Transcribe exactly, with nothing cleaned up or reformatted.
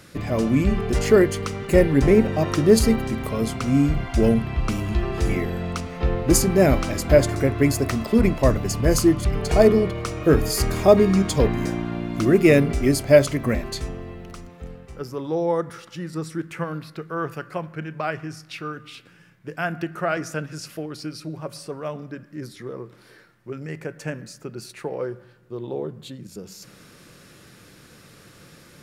and how we, the church, can remain optimistic because we won't be here. Listen now as Pastor Kent brings the concluding part of his message entitled Earth's Coming Utopia. Here again is Pastor Grant. As the Lord Jesus returns to earth accompanied by his church, the Antichrist and his forces who have surrounded Israel will make attempts to destroy the Lord Jesus.